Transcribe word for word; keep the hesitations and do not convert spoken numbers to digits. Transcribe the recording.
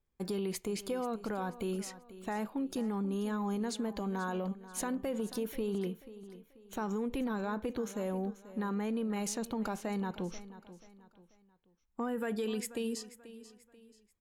Ο Ευαγγελιστής και ο ακροατής θα έχουν κοινωνία ο ένας με τον άλλον σαν παιδικοί φίλοι. Θα δουν την αγάπη του Θεού να μένει μέσα στον καθένα τους. Ο Ευαγγελιστής